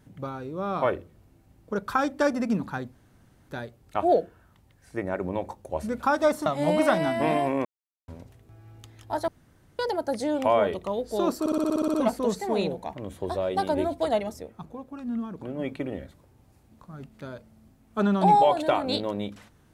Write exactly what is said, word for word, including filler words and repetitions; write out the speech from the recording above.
場合は、はい、これ解体でできるの。解体すでにあるものを壊すで解体するのは木材なんで、ね、あじゃあでまた銃の方とかをこうクラフトしてもいいのか。素材なんか布っぽいのありますよ。あこれこれ布あるかな。布いけるんじゃないですか。解体あ布にあ来た布に